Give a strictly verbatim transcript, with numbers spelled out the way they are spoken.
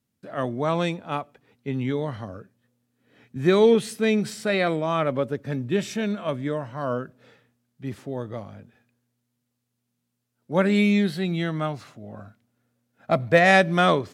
are welling up in your heart. Those things say a lot about the condition of your heart before God. What are you using your mouth for? A bad mouth